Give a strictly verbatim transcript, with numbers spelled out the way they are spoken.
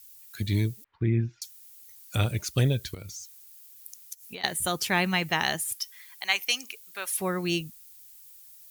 Could you please uh, explain it to us? Yes, I'll try my best. And I think before we